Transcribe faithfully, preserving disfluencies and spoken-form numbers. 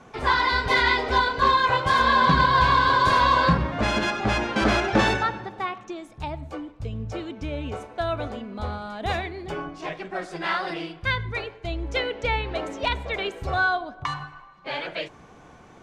사랑한 건 모르고. But the fact is everything today is thoroughly modern. Check your personality. Everything today makes yesterday slow. Better face